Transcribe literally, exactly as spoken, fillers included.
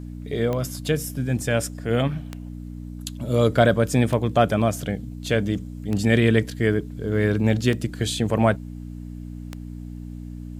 E o asociație studențească care aparține facultatea noastră, cea de inginerie electrică, energetică și informatică.